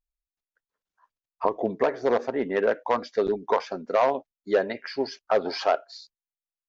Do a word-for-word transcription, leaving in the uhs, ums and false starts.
El complex de la farinera consta d'un cos central i annexos adossats.